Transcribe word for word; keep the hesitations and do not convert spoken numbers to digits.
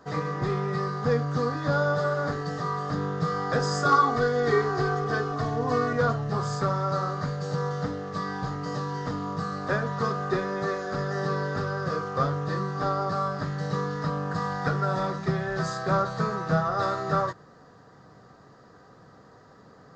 Got